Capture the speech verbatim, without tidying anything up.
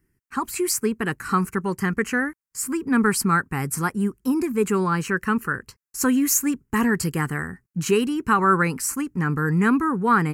Helps you sleep at a comfortable temperature? Sleep Number smart beds let you individualize your comfort, so you sleep better together. J D Power ranks Sleep Number number one in